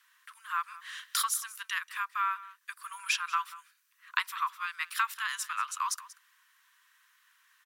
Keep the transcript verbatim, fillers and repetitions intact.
zu tun haben. Trotzdem wird der Körper ökonomischer laufen. Einfach auch, weil mehr Kraft da ist, weil alles ausgeht.